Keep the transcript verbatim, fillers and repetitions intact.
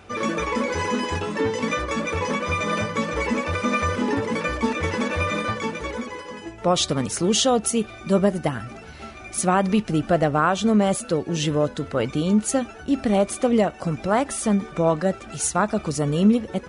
Poštovani slušaoci, dobar dan. Svadbi pripada važno mesto u životu pojedinca i predstavlja kompleksan, bogat i svakako zanimljiv